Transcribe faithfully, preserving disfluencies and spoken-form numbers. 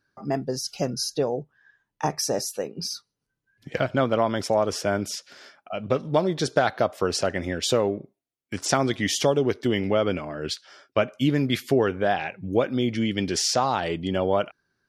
members can still access things. Yeah, no, that all makes a lot of sense. Uh, but let me just back up for a second here. So it sounds like you started with doing webinars, but even before that, what made you even decide, you know what,